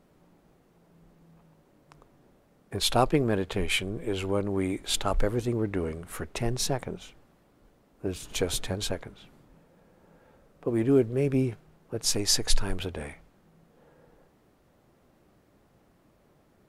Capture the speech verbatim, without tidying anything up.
And stopping meditation is when we stop everything we're doing for ten seconds. It's just ten seconds. But we do it maybe, let's say, six times a day.